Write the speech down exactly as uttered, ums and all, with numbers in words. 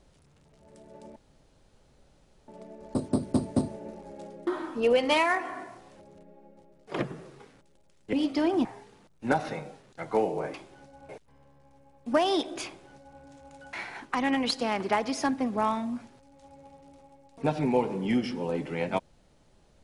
You in there? What are you doing? Nothing. Now go away. Wait. I don't understand. Did I do something wrong? Nothing more than usual, Adrienne.